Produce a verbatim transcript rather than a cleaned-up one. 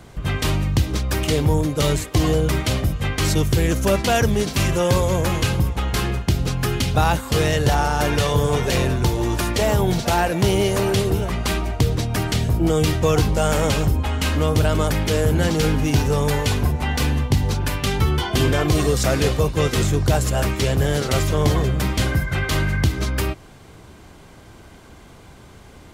Qué mundo hostil, sufrir fue permitido. Bajo el halo de luz de un par mil. No importa, no habrá más pena ni olvido. Un amigo sale poco de su casa, tiene razón.